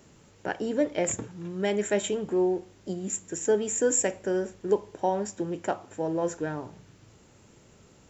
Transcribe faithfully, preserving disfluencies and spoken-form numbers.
but even as manufacturing grow ease the services sector look poised to make up for lost ground